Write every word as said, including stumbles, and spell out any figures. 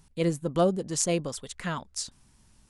It is the blow that disables which counts.